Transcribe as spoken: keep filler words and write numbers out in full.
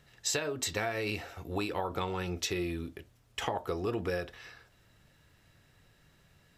So today we are going to talk a little bit